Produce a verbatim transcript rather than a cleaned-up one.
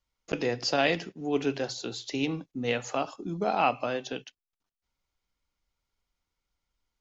Von der Zeit wurde das System mehrfach überarbeitet.